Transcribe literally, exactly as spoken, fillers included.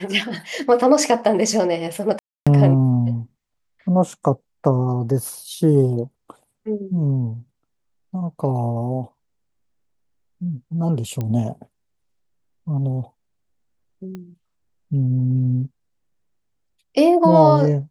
じゃあ、もう楽しかったんでしょうね、そのう感じ。ん。楽しかったですし、うん。うん。なんか、なんでしょうね。あの、うん。うん。英語は、まあ、え